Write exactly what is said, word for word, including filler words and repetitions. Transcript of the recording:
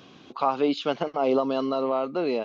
Kahve içmeden ayılamayanlar vardır ya.